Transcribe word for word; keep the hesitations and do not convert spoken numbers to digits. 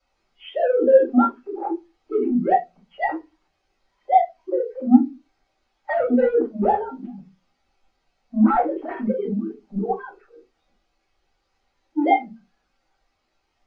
Shoulder maximum, sitting breast to chest, steps loosen, elbows well under. Neither side inwards nor outwards. Legs